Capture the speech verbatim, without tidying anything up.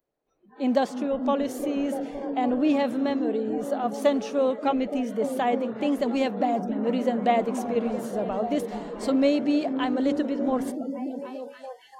Industrial policies, and we have memories of central committees deciding things, and we have bad memories and bad experiences about this. So maybe I'm a little bit more